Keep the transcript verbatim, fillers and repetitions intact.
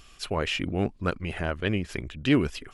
That's why she won't let me have anything to do with you.